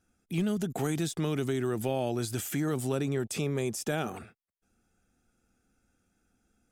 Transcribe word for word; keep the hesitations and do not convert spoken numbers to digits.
You know, the greatest motivator of all is the fear of letting your teammates down.